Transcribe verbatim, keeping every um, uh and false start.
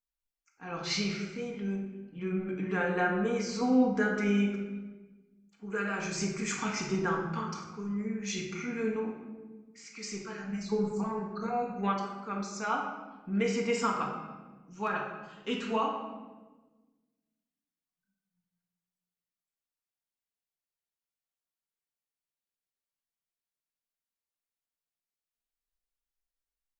Alors, j'ai fait le, le, la, la maison d'un des... Ouh là là, je sais plus, je crois que c'était d'un peintre connu, j'ai plus le nom. Est-ce que c'est pas la maison Van Gogh ou un truc comme ça? Mais c'était sympa. Voilà. Et toi?